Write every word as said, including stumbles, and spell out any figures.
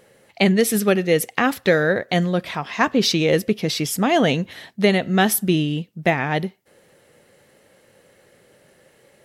and this is what it is after, and look how happy she is because she's smiling, then it must be bad